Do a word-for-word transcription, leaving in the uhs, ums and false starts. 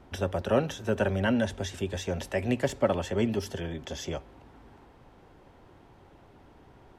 de patrons determinant especificacions tècniques per a la seva industrialització.